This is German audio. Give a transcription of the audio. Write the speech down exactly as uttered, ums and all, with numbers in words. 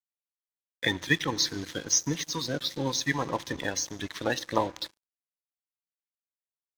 Entwicklungshilfe ist nicht so selbstlos, wie man auf den ersten Blick vielleicht glaubt.